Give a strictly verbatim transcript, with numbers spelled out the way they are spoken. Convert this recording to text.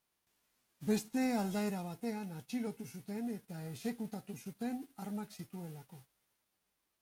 Beste aldaera batean atxilotu zuten eta exekutatu zuten armak zituelako.